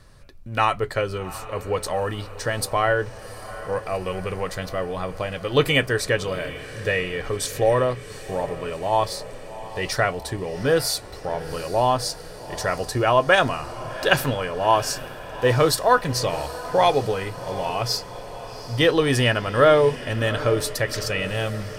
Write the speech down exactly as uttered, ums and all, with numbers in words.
not because of, of what's already transpired, or a little bit of what transpired will have a play in it, but looking at their schedule ahead, they host Florida, probably a loss. They travel to Ole Miss, probably a loss. They travel to Alabama, definitely a loss. They host Arkansas, probably a loss. Get Louisiana Monroe, and then host Texas A and M.